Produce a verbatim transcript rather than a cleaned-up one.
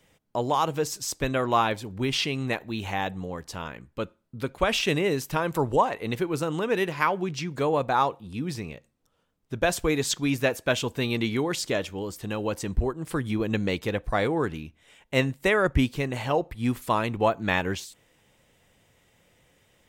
A lot of us spend our lives wishing that we had more time. But the question is, time for what? And if it was unlimited, how would you go about using it? The best way to squeeze that special thing into your schedule is to know what's important for you and to make it a priority. And therapy can help you find what matters.